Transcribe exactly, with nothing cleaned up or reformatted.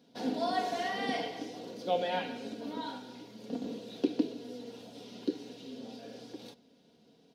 Let's go, Matt.